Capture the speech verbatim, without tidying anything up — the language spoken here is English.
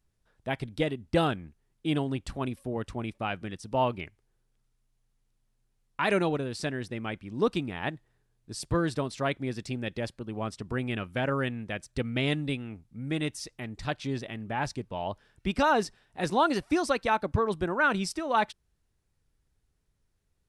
that could get it done in only twenty-four, twenty-five minutes a ball game. I don't know what other centers they might be looking at. The Spurs don't strike me as a team that desperately wants to bring in a veteran that's demanding minutes and touches and basketball, because as long as it feels like Jakob Poeltl's been around, he's still actually